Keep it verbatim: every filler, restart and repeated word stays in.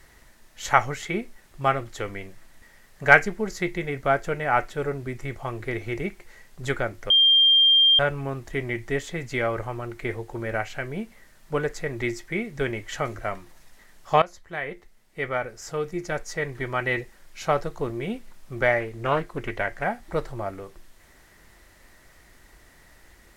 সাহসী মানবজমিন। গাজীপুর সিটি নির্বাচনে আচরণবিধি ভঙ্গের হিড়িক যুগান্তর। প্রধানমন্ত্রীর নির্দেশে জিয়াউর রহমানকে হুকুমের আসামি বলেছেন রিজভী দৈনিক সংগ্রাম। হজ ফ্লাইট এবার সৌদি যাচ্ছেন বিমানের শতকর্মী, ব্যয় নয় কোটি টাকা। প্রথম আলো।